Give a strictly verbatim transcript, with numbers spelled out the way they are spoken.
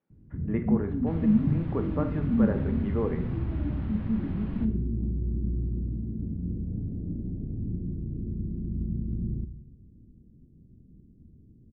Le corresponden cinco espacios para regidores.